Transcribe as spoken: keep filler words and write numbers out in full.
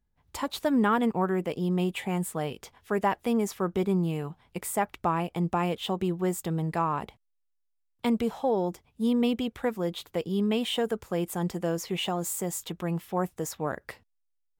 Touch them not in order that ye may translate, for that thing is forbidden you, except by and by it shall be wisdom in God. And behold, ye may be privileged that ye may show the plates unto those who shall assist to bring forth this work.